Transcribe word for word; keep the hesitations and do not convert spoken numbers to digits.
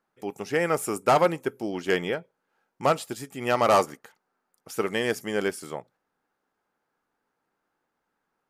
По отношение на създаваните положения, Манчестър Сити няма разлика в сравнение с миналия сезон.